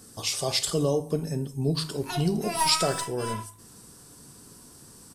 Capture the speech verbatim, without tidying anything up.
was vastgelopen en moest opnieuw opgestart worden.